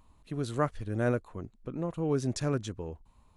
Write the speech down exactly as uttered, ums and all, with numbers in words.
He was rapid and eloquent, but not always intelligible.